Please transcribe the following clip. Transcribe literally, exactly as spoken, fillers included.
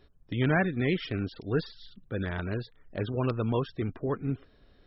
The United Nations lists bananas as one of the most important